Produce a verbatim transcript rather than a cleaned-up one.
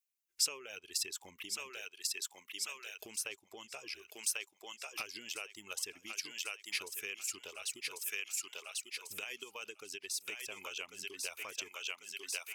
Sau le adresezi complimente? Sau le adresezi complimente? Cum stai cu pontajul? Cum stai cu pontajul? Ajungi la timp la serviciu? Ajungi la timp și oferi o sută la sută? Oferi o sută la sută? Dai dovadă că îți respecti angajamentul de a face angajamentul de a